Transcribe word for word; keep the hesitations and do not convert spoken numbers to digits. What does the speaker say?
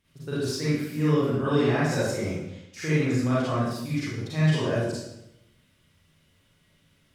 the distinct feel of an early access game, trading as much on its future potential as its